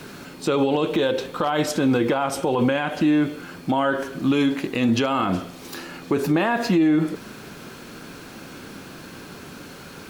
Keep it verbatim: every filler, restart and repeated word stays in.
So we'll look at Christ in the Gospel of Matthew, Mark, Luke, and John. With Matthew,